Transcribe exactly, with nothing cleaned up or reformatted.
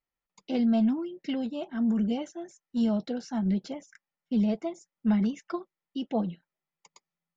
El menú incluye hamburguesas y otros sándwiches, filetes, marisco y pollo.